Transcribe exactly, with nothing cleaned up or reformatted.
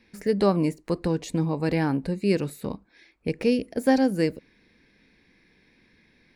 послідовність поточного варіанту вірусу, який заразив